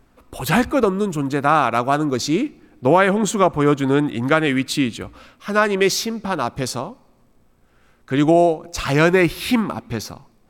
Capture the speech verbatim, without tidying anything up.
보잘것없는 존재다라고 하는 것이 노아의 홍수가 보여주는 인간의 위치이죠. 하나님의 심판 앞에서, 그리고 자연의 힘 앞에서,